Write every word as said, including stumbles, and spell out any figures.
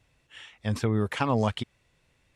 And so we were kind of lucky.